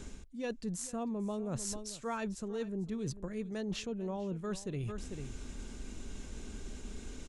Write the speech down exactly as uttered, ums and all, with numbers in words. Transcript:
Yet did some among us strive to live and do as brave men should in all adversity.